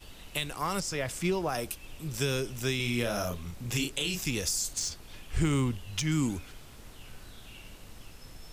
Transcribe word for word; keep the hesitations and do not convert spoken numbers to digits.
And honestly, I feel like the the um, the atheists who do